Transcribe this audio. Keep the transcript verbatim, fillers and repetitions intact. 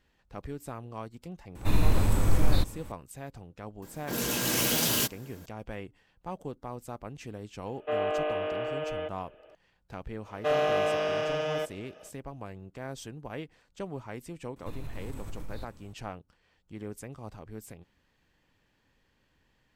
投票站外已經停泊多輛警車、消防車同救護車，警員戒備，包括爆炸品處理組又出動警犬巡邏。投票喺當地十點鐘開始，四百名嘅選委將會喺朝早九點起陸續抵達現場，預料整個投票程